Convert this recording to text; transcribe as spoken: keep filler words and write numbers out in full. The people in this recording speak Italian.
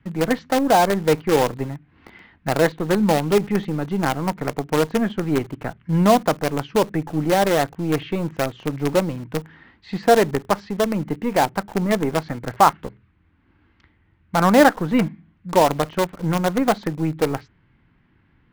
e di restaurare il vecchio ordine. Nel resto del mondo i più si immaginarono che la popolazione sovietica, nota per la sua peculiare acquiescenza al soggiogamento, si sarebbe passivamente piegata come aveva sempre fatto. Ma non era così. Gorbaciov non aveva seguito la